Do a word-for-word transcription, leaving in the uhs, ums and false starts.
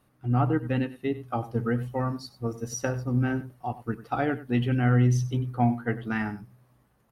Another benefit of the reforms was the settlement of retired legionaries in conquered land.